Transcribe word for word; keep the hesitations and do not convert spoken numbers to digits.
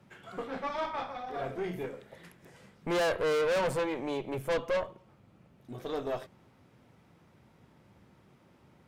Gratuito. Mira, eh, voy a mostrar mi, mi, mi foto. Mostrar la tatuaje.